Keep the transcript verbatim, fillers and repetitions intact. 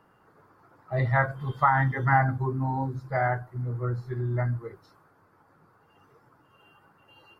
I have to find a man who knows that universal language.